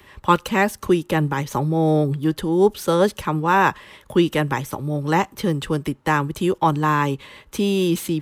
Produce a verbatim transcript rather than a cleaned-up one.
พอดแคสต์คุยกันบ่ายสองโมง YouTube เซิร์ชคำว่าคุยกันบ่ายสองโมงและเชิญชวนติดตามวิทยุออนไลน์ที่ ซี